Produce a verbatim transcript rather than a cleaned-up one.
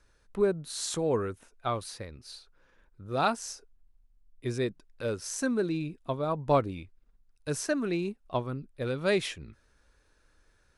upward soareth our sense. Thus is it a simile of our body, a simile of an elevation.